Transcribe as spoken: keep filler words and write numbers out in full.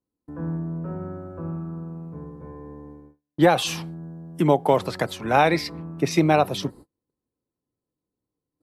Γεια σου, είμαι ο Κώστας Κατσουλάρης και σήμερα θα σου